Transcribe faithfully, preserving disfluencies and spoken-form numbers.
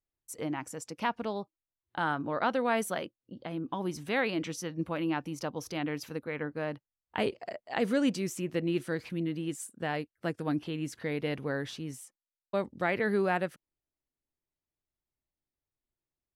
in access to capital um, or otherwise. Like, I'm always very interested in pointing out these double standards for the greater good. I I really do see the need for communities that like the one Katie's created, where she's a writer who out of